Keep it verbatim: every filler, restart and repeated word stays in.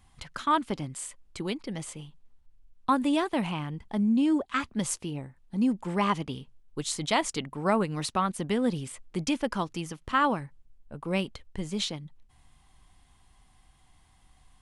to confidence, to intimacy. On the other hand, a new atmosphere, a new gravity, which suggested growing responsibilities, the difficulties of power, a great position.